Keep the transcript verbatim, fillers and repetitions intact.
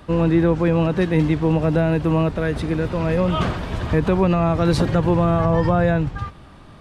Kung andito po yung mga tent, hindi po makadaan itong mga tricycle na ito ngayon. Ito po, nakakalusot na po mga kababayan.